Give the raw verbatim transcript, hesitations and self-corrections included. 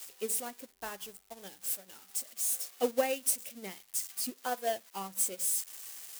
is like a badge of honour for an artist, a way to connect to other artists